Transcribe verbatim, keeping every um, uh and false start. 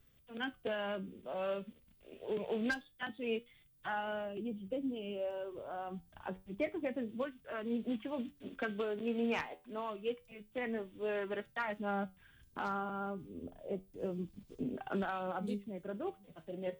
У нас у нас нашей есть жизни акtivitетов, это больше ничего как бы не меняет. Но если цены вырастают на, на обычные продукты, например,